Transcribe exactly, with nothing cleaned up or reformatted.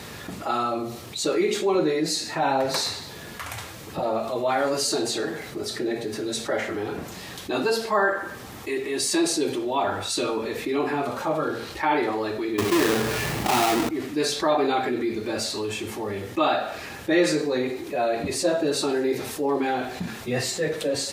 Um, so each one of these has uh, a wireless sensor that's connected to this pressure mat. Now this part is sensitive to water, so if you don't have a covered patio like we do here, um, this is probably not going to be the best solution for you. But basically, uh, you set this underneath a floor mat, you stick this